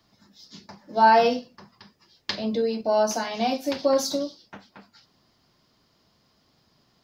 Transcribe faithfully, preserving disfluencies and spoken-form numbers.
y into e power sin x equals to